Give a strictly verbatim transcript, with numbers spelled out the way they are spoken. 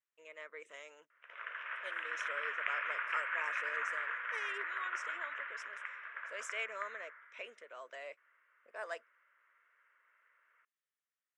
and everything, and news stories about like car crashes and hey, we want to stay home for Christmas. So I stayed home and I painted all day. I got like